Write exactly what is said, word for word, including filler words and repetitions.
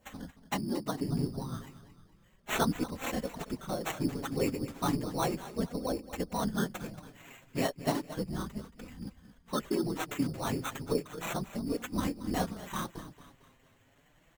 and nobody knew why. Some people said it was because he was waiting to find a wife with a white tip on her tail, yet that could not have been, for he was too wise to wait for something which might never happen.